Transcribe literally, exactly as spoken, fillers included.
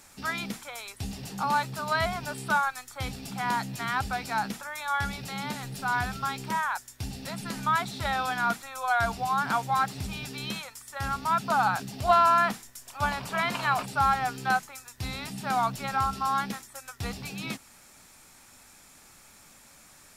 Briefcase. I like to lay in the sun and take a cat nap. I got three army men inside of my cap. This is my show and I'll do what I want. I'll watch T V and sit on my butt. What? When it's raining outside, I have nothing to do, so I'll get online and send a vid to you.